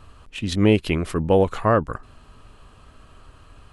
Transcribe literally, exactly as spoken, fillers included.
She's making for Bullock Harbour.